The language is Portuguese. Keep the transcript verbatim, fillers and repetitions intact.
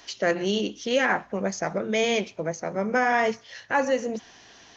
ali que ah, conversava menos, conversava mais, às vezes me